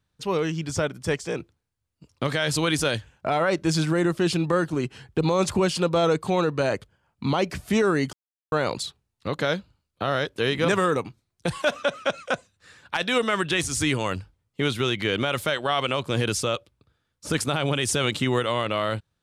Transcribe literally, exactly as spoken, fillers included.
That's why he decided to text in. Okay, so what'd he say? All right, this is Raider Fish in Berkeley. Damon's question about a cornerback. Mike Fury, Browns. Okay, all right, there you go. Never heard of him. I do remember Jason Sehorn. He was really good. Matter of fact, Rob in Oakland hit us up. six nine one eight seven, keyword R and R.